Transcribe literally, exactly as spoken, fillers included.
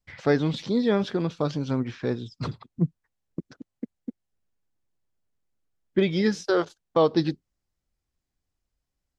Faz uns quinze anos que eu não faço exame de fezes. Preguiça, falta de.